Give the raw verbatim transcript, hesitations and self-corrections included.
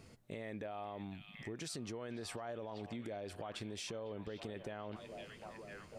And um, we're just enjoying this ride along with you guys, watching the show and breaking it down.